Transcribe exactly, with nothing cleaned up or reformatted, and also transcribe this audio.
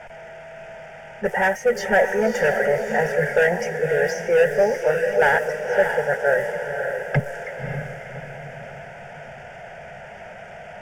The passage might be interpreted as referring to either a spherical or flat, circular Earth.